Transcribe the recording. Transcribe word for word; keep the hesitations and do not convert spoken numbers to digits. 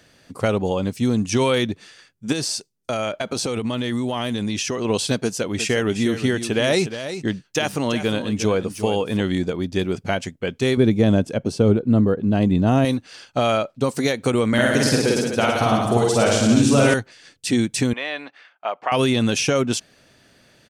Incredible. And if you enjoyed this uh, episode of Monday Rewind and these short little snippets that we Bits shared with you here, with you today, here today, you're definitely, definitely going to enjoy the full enjoy interview that we did with Patrick Bet-David. Again, that's episode number ninety-nine. Uh, don't forget, go to american snippets dot com forward slash newsletter to tune in. Uh, probably in the show description.